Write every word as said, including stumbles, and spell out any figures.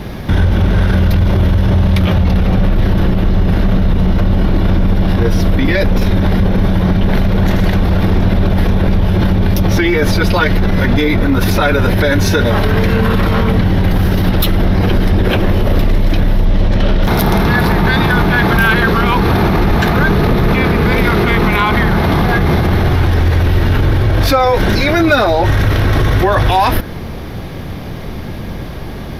This be it. See, it's just like a gate in the side of the fence. And so even though we're off